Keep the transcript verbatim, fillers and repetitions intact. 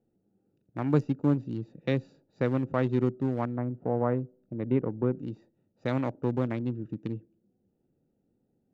Number sequence is S seven five zero two one nine four Y and the date of birth is seven October nineteen fifty three.